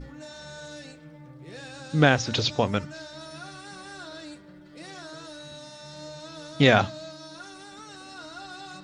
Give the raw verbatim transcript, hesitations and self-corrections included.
Massive disappointment. Yeah.